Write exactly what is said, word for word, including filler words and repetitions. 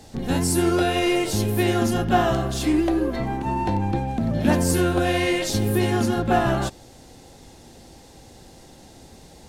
That's the way she feels about you. That's the way she feels about you.